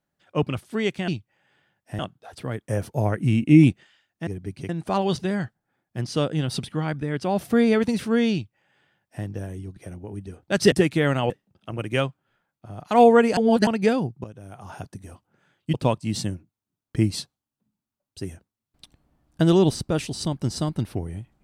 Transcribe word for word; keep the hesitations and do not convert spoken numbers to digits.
Open a free account. And that's right, F R E E. And get a big kick. And follow us there. And so, you know, subscribe there. It's all free. Everything's free. And uh, you'll get what we do. That's it. Take care, and I'll, I'm going to go. Uh, I already I want to go, but uh, I'll have to go. You'll talk to you soon. Peace. See ya. And a little special something something for you.